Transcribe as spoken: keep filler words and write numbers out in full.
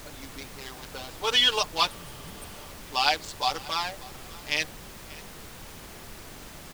of you being here with us. Whether you're watching live Spotify and